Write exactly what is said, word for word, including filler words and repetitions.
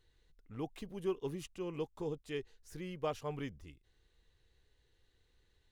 লক্ষ্মীপুজোর অভীষ্ট লক্ষ্য হচ্ছে শ্রী বা সমৃদ্ধি